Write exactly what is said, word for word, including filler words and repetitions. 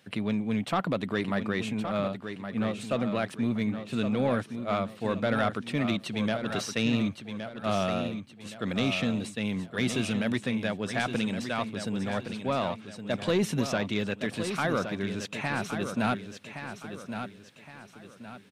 When when we talk about the Great Migration, uh, the Great Migration you know, Southern blacks uh, moving uh, to the north uh, for a better opportunity to be met with the same uh, discrimination, the same racism, everything that was happening in the South was in the North as well. That plays to this idea that there's this hierarchy, there's this caste, that it's not.